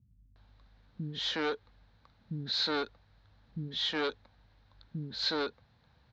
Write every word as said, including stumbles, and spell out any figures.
sh, s, sh, s.